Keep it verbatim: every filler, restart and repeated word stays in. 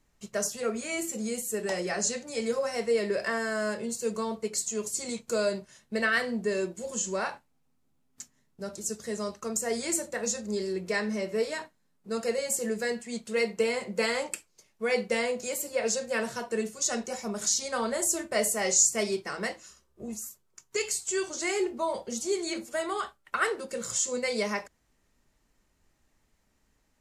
في التصوير وياسر ياسر يعجبني اللي هو هذايا لو اون سكوند تكستور سيليكون من عند بورجوا. دونك il se présente comme ça. ياسر تعجبني الجام هذايا. دونك هذايا سي لو ثمانية وعشرين ريد دانك ريد دانك ياسر يعجبني على خاطر الفوشه نتاعهم خشينه اون ان سول باساج سي تعمل و تكستور جيل بون جدي لي فريمون عندك الخشونيه هكا